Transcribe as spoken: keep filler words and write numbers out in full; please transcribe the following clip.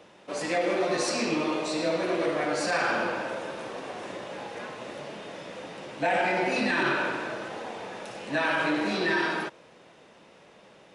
Sería bueno decirlo, sería bueno verbalizarlo. La Argentina, la Argentina